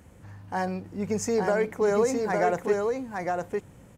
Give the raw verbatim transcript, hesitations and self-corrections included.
And you can see it very clearly. I got a clearly. I got a fish.